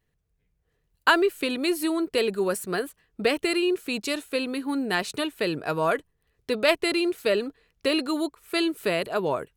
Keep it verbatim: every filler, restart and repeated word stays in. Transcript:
امہِ فِلمہِ زیوٗن تیلگوَس منٛز بہترین فیچر فلمہِ ہُنٛد نیشنل فلم ایوارڈ تہٕ بہترین فلم تیلگوُک فلم فیئر ایوارڈ۔